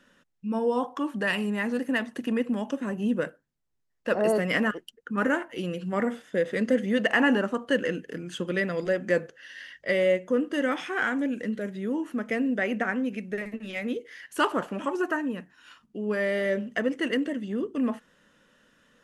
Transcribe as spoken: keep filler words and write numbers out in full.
مواقف ده يعني عايزه اقول لك انا قابلت كميه مواقف عجيبه. طب آه، استني انا هحكي لك مره، يعني مره في في انترفيو، ده انا اللي رفضت ال- ال- الشغلانه والله بجد. آه كنت رايحه اعمل انترفيو في مكان بعيد عني جدا، يعني سفر في محافظه تانية. وقابلت الانترفيو، والمفروض